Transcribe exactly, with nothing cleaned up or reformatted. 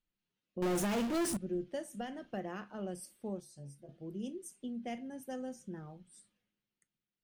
Les aigües brutes van a parar a les fosses de purins internes de les naus.